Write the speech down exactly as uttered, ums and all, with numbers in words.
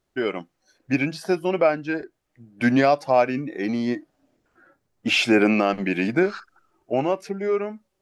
Diyorum. Birinci sezonu bence dünya tarihinin en iyi işlerinden biriydi. Onu hatırlıyorum.